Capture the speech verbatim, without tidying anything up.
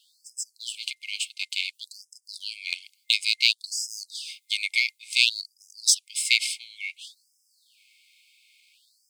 και πρόσφατα και είπα κάτι πολύ ιδανικό. Γενικά δεν θα σε παθεί full